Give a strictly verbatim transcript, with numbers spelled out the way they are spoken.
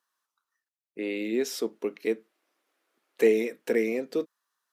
Isso, porque Te- Trento